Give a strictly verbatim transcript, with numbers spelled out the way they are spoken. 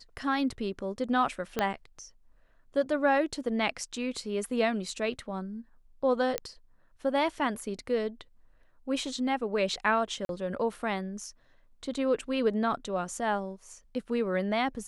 kind people did not reflect that the road to the next duty is the only straight one, or that, for their fancied good, we should never wish our children or friends to do what we would not do ourselves if we were in their position.